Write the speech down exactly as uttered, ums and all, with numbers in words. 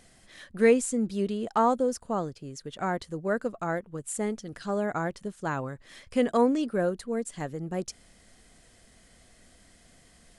Grace and beauty, all those qualities which are to the work of art what scent and color are to the flower, can only grow towards heaven by